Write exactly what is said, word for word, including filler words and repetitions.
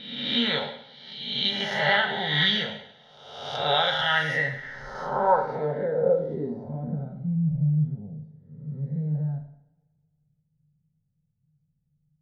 real. Is that real? All kinds of